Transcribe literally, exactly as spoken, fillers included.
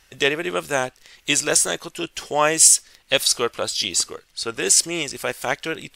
derivative of that is less than or equal to twice f squared plus g squared. So this means if I factor it